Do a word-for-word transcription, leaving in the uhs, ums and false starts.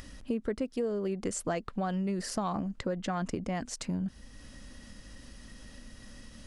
He particularly disliked one new song to a jaunty dance tune.